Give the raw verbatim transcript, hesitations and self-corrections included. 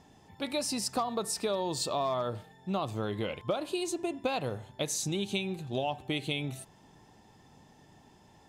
because his combat skills are not very good. But he's a bit better at sneaking, lockpicking,